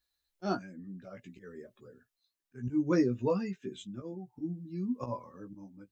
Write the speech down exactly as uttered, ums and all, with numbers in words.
I'm Doctor Gary Epler. The new way of life is know who you are moment